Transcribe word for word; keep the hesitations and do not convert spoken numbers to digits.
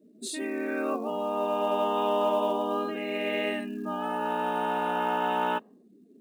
to hold in mind.